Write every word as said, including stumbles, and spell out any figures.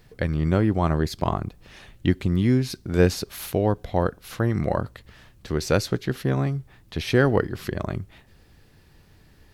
and you know you want to respond, you can use this four-part framework to assess what you're feeling, to share what you're feeling,